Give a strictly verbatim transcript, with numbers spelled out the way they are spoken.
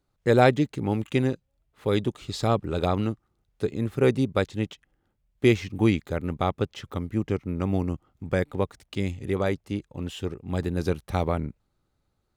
علاجٕکۍ مُمکِنہٕ فٲیدُک حساب لگاونہٕ تہٕ انفرادی بچنٕچ پیشن گوئی کرنہٕ باپتھ چھِ کمپیوٹر نمونہٕ بیک وقت کینٛہہ رِوایتی عُنصر مدنظر تھاوان۔